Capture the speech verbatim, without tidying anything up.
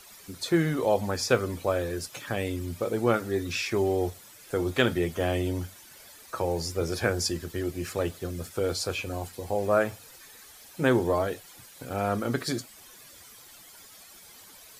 And two of my seven players came, but they weren't really sure if there was going to be a game, because there's a tendency for people to be flaky on the first session after the holiday. And they were right. Um, and because it's